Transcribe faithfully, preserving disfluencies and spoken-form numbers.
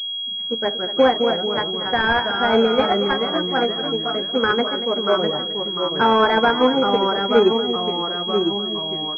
Si tu esfuerzo está en enero cuarenta y cinco aproximadamente por dólar. Ahora vamos a ahora vamos ahora vamos